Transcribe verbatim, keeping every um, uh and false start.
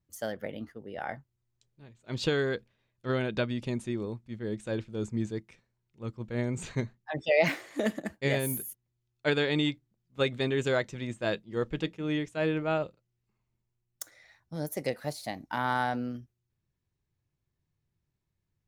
celebrating who we are. Nice. I'm sure everyone at W K N C will be very excited for those music local bands. I'm sure. Yeah. And yes. Are there any like vendors or activities that you're particularly excited about? Well, that's a good question. Um,